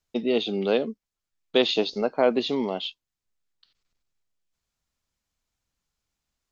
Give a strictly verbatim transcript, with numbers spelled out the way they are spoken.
yedi yaşındayım. beş yaşında kardeşim var.